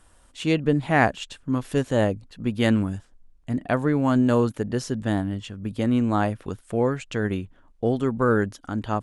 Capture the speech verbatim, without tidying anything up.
She had been hatched from a fifth egg to begin with, and everyone knows the disadvantage of beginning life with four sturdy, older birds on top